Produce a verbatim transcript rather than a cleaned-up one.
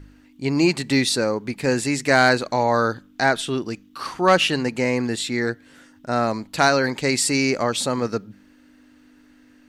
You need to do so because these guys are absolutely crushing the game this year. Um, Tyler and K C are some of the